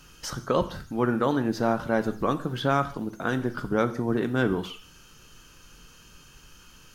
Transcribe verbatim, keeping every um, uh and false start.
Is gekapt, worden dan in de zagerij tot planken verzaagd om uiteindelijk gebruikt te worden in meubels.